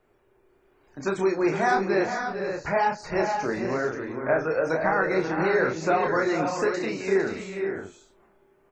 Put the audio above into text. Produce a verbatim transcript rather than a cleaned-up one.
And since we, we have this past history, we're, as a, as a congregation here, celebrating sixty years